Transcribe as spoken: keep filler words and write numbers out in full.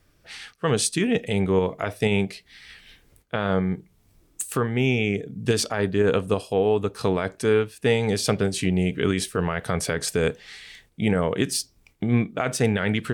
From a student angle, I think um, for me, this idea of the whole, the collective thing is something that's unique, at least for my context, that, you know, it's, I'd say ninety percent